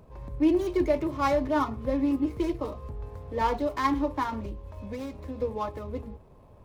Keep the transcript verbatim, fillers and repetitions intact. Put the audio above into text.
We need to get to higher ground where we'll be safer. Lajo and her family wade through the water with